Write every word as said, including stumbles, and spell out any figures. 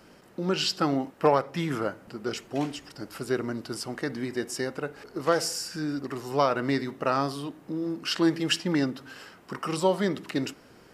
Uma gestão proativa das pontes, portanto, fazer a manutenção que é devida, etcétera, vai-se revelar a médio prazo um excelente investimento, porque resolvendo pequenos